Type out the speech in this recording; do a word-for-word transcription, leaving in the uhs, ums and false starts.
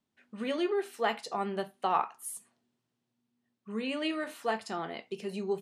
really reflect on the thoughts. Really reflect on it, because you will